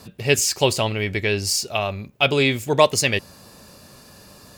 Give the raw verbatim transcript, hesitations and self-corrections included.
hits close home to me because um, I believe we're about the same age.